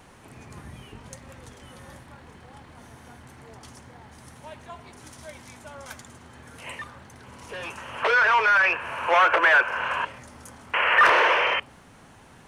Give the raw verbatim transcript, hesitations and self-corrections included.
Don't get too crazy, it's alright. Okay, Clear Hill nine, long command.